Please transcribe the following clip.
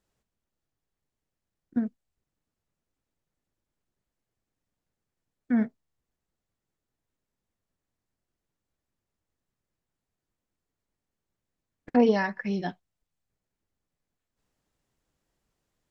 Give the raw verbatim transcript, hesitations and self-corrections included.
嗯嗯可以啊，可以的。